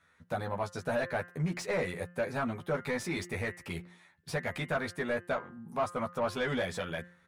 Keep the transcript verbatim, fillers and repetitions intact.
Tänne mä vastasin tähän eka, että miksi ei, että sehän on niin törkeä siisti hetki sekä kitaristille että vastaanottavaiselle yleisölle.